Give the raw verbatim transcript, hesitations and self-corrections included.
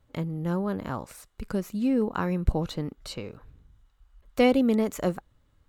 and no one else, because you are important too. thirty minutes of